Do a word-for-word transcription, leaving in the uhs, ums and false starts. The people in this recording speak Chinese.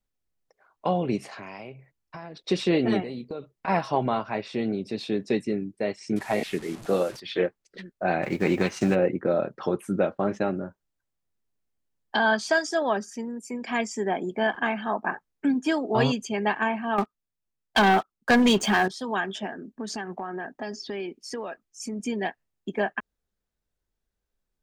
哦，理财，它这是你的对，一个爱好吗？还是你就是最近在新开始的一个，就是呃一个一个新的一个投资的方向呢？呃，算是我新新开始的一个爱好吧。嗯，就我哦以前的爱好，呃，跟理财是完全不相关的，但所以是我新进的一个